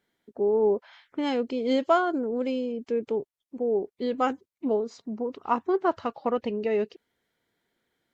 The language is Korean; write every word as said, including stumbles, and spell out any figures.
고 그냥 여기 일반 우리들도 뭐 일반 뭐, 뭐 아무나 다 걸어 댕겨 여기.